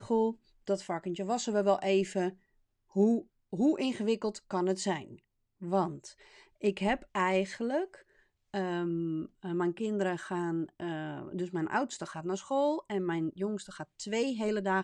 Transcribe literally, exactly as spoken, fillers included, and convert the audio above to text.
Goh, dat varkentje wassen we wel even. Hoe, hoe ingewikkeld kan het zijn? Want ik heb eigenlijk... Um, uh, mijn kinderen gaan... Uh, dus mijn oudste gaat naar school en mijn jongste gaat twee hele dagen